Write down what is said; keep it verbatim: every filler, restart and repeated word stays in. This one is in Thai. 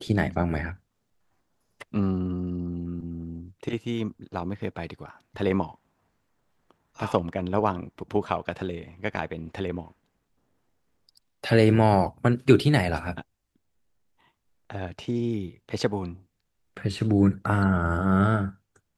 ที่ไหนบ้างไหมครับอืมที่ที่เราไม่เคยไปดีกว่าทะเลหมอกผสมกันระหว่างภูภูเขากับทะเลก็กลายเป็นทะเลหมอกทะเลหมอกมันอยู่ที่ไหนเหรอครับอ่ะเอ่อที่เพชรบูรณ์เพชรบูรณ์อ่า